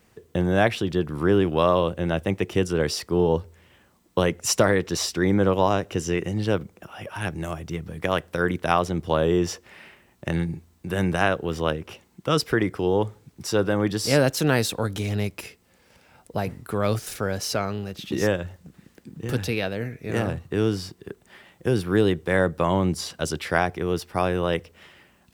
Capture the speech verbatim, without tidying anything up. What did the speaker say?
and it actually did really well. And I think the kids at our school like started to stream it a lot because it ended up, like, I have no idea, but it got like thirty thousand plays. And then that was like, that was pretty cool. So then we just... Yeah, that's a nice organic like growth for a song that's just yeah, put yeah. together. You know? Yeah, it was, it was really bare bones as a track. It was probably like,